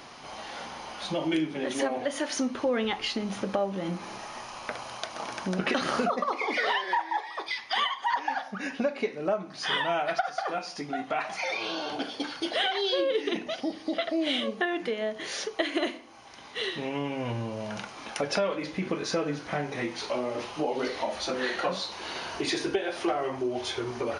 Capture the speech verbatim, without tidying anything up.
It's not moving let's as well. Have, let's have some pouring action into the bowling. Look at, Look at the lumps in that. That's disgustingly bad. Oh dear. Mm. I tell you what, these people that sell these pancakes are what a rip-off. So it costs. It's just a bit of flour and water and butter.